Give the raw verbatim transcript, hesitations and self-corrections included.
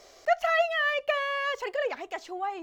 ก็ใช่ไงแกฉันก็เลยอยากให้แกช่วย